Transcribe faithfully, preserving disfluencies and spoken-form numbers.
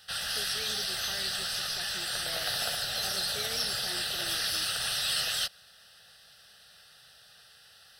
for agreeing to be part of this discussion today. That is very intense and enriching.